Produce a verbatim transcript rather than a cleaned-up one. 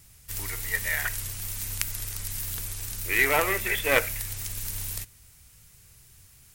Будем меня. Вы вам рецепт.